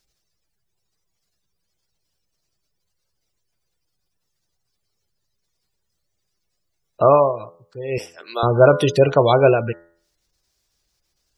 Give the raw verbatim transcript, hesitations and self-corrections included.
اه اوكي. ما جربتش تركب عجلة قبل؟